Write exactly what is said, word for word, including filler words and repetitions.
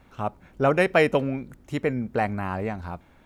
ครับแล้วได้ไปตรงที่เป็นแปลงนาหรือยังครับ